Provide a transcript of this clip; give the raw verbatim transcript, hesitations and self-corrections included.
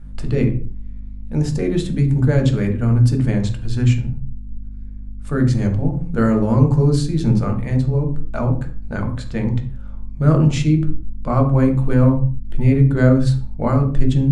to date, and the state is to be congratulated on its advanced position. For example, there are long closed seasons on antelope, elk, now extinct, mountain sheep, bobwhite quail, pinnated grouse, wild pigeon,